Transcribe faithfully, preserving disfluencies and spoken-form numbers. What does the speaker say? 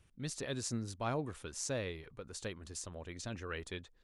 Mister Edison's biographers say, but the statement is somewhat exaggerated,